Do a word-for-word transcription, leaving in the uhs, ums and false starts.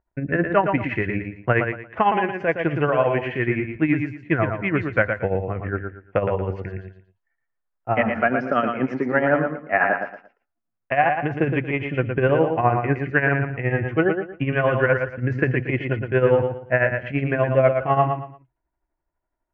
don't be shitty. Like, comment sections are always shitty. Please, you know, be respectful of your fellow listeners. Um, and find us on Instagram at at miseducationofbill on Instagram and Twitter. Email address miseducationofbill at gmail dot com.